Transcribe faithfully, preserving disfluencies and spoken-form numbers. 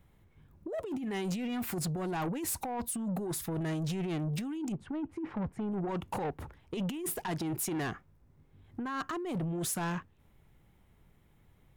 who be di nigerian footballer wey score two goals for nigeria during di twenty fourteen world cup against argentina? Na ahmed musa.